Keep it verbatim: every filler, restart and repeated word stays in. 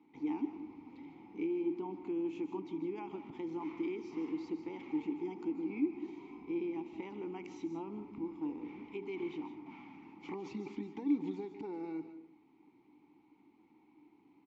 rien. Et donc euh, je continue à représenter ce, ce père que j'ai bien connu et à faire le maximum pour euh, aider les gens. Francine Fritel, vous êtes... Euh